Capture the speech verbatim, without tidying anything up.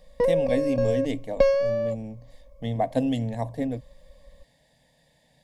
thêm một cái gì mới để kiểu mình mình bản thân mình học thêm được.